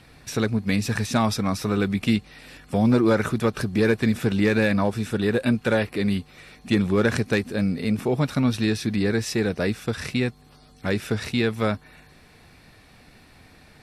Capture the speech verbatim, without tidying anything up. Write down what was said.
Sal ek met mense gesels en dan sal hulle bietjie wonder oor goed wat gebeur het in die verlede en half die verlede intrek in die teenwoordige tyd in. En vanoggend gaan ons lees hoe die Here sê dat hy vergeet, hy vergewe,